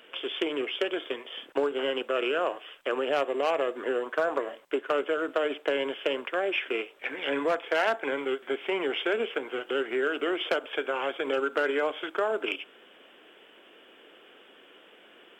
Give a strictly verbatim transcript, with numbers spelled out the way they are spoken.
to senior citizens more than anybody else. And we have a lot of them here in Cumberland because everybody's paying the same trash fee. And, and what's happening, the, the senior citizens that live here, they're subsidizing everybody else's garbage.